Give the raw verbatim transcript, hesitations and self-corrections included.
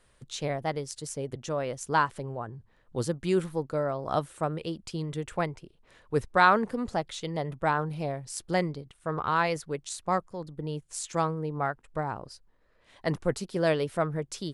The chair, that is to say the joyous, laughing one, was a beautiful girl of from eighteen to twenty, with brown complexion and brown hair, splendid, from eyes which sparkled beneath strongly marked brows, and particularly from her teeth,